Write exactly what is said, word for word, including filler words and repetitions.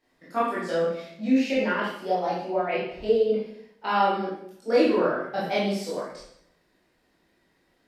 comfort zone, you should not feel like you are a paid um, laborer of any sort.